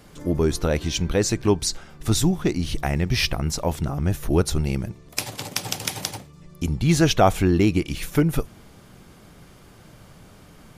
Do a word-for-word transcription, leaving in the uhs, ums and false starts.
Oberösterreichischen Presseclubs versuche ich eine Bestandsaufnahme vorzunehmen. In dieser Staffel lege ich fünf